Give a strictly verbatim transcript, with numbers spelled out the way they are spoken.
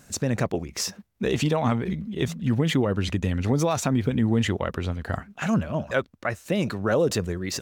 It's been a couple weeks. If you don't have, if your windshield wipers get damaged, when's the last time you put new windshield wipers on the car? I don't know. I think relatively recently.